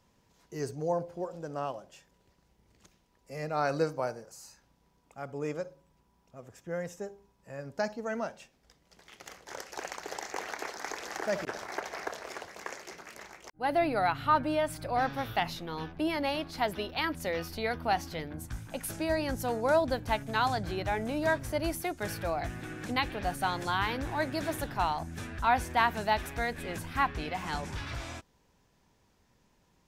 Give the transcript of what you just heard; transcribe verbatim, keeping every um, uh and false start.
is more important than knowledge. And I live by this. I believe it. I've experienced it. And thank you very much. Thank you. Whether you're a hobbyist or a professional, B and H has the answers to your questions. Experience a world of technology at our New York City Superstore. Connect with us online or give us a call. Our staff of experts is happy to help.